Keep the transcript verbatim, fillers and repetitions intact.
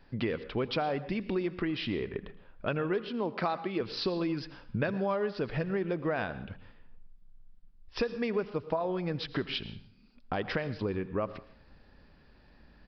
gift which I deeply appreciated, an original copy of Sully's Memoirs of Henry Legrand, sent me with the following inscription. I translate it roughly.